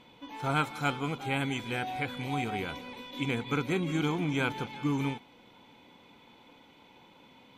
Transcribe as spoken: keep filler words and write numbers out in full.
Saz kalbyny temizläp pehme ýörýär. Ine birden ýüregim ýartyp göwnüň